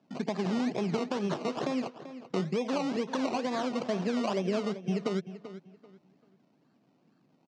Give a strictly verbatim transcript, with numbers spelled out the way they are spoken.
تخزين الداتا والسيستم والبروجرامز وكل حاجة أنا عايز أخزنها على جهاز الكمبيوتر.